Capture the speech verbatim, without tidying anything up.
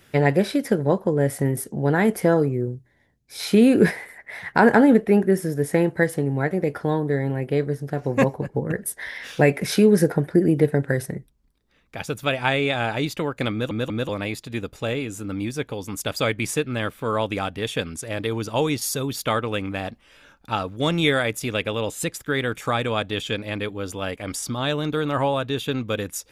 And I guess she took vocal lessons. When I tell you, she, I, I don't even think this is the same person anymore. I think they cloned her and like gave her some type of vocal cords. Like she was a completely different person. Gosh, that's funny. I uh, I used to work in a middle, middle, middle, and I used to do the plays and the musicals and stuff. So I'd be sitting there for all the auditions, and it was always so startling that uh, one year I'd see like a little sixth grader try to audition, and it was like I'm smiling during their whole audition, but it's